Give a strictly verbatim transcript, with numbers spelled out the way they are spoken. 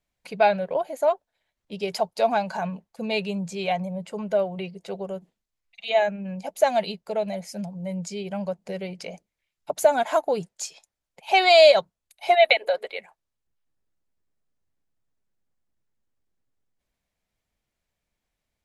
기반으로 해서 이게 적정한 감 금액인지 아니면 좀 더 우리 그쪽으로 유리한 협상을 이끌어낼 수는 없는지 이런 것들을 이제 협상을 하고 있지. 해외 업 해외 벤더들이랑.